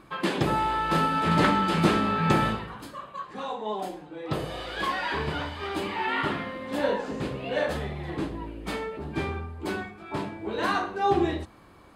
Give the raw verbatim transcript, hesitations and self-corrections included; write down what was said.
Come on, baby. Just let me in. Well, I've known it.